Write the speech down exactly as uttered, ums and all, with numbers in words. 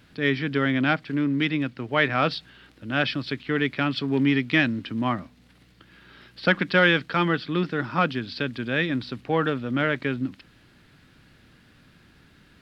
Asia during an afternoon meeting at the White House. The National Security Council will meet again tomorrow. Secretary of Commerce Luther Hodges said today, in support of America's